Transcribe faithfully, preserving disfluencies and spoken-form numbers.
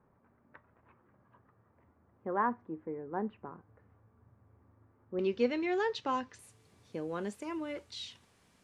He'll ask you for your lunchbox. When you give him your lunchbox, he'll want a sandwich.